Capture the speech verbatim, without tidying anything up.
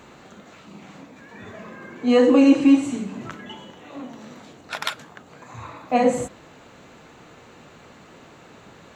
Y es muy difícil. Es